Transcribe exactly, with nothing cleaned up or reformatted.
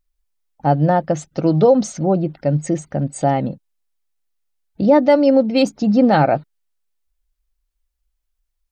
Однако с трудом сводит концы с концами. Я дам ему двести динаров.